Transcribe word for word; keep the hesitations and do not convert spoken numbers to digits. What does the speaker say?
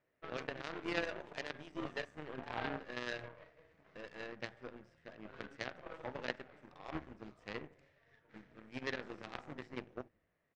Und dann haben wir auf einer Wiese gesessen und haben äh, äh, dafür uns für ein Konzert vorbereitet zum Abend in so einem Zelt. Und wie wir da so saßen, ein bisschen geprobt